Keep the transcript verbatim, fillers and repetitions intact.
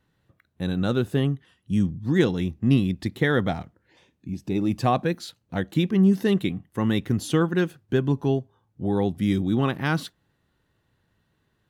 and another thing you really need to care about. These daily topics are keeping you thinking from a conservative biblical worldview. We want to ask